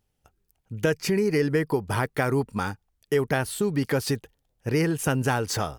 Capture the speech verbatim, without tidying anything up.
दक्षिणी रेलवेको भागका रूपमा एउटा सुविकसित रेल सञ्जाल छ।